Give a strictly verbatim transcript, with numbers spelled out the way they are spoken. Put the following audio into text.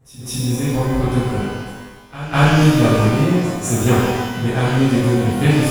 Utiliser votre protocole. Amener de la donnée, c'est bien, mais amener des données vérifiées